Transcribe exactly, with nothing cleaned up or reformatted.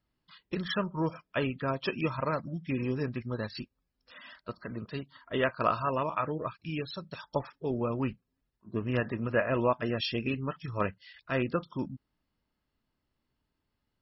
in shan ruux ay gaajo iyo haraad ugu geeriyoodeen degmadaasi. Dadka dhintay ayaa kala ahaa laba carruur ah iyo saddex qof oo waaweyn. Gudoomiyaha degmada Ceelwaaq ayaa sheegay in markii hore ay dadku